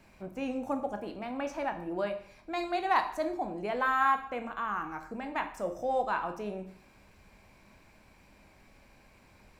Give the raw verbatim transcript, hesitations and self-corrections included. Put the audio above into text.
จริงคนปกติแม่งไม่ใช่แบบนี้เว้ยแม่งไม่ได้แบบเส้นผมเลียราดเต็มอ่างอ่ะคือแม่งแบบโสโครกอ่ะเอาจริง